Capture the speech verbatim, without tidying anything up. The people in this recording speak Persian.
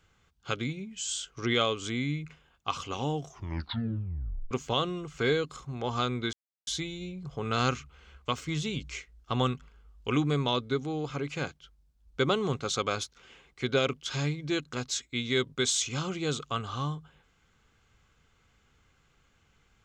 حدیث، ریاضی، اخلاق، نجوم، عرفان، فقه، مهندسی، هنر و فیزیک، همان علوم ماده و حرکت. به من منتسب است که در تایید قطعی بسیاری از آنها